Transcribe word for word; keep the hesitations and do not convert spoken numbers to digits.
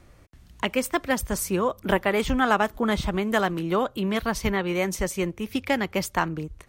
Aquesta prestació requereix un elevat coneixement de la millor i més recent evidència científica en aquest àmbit.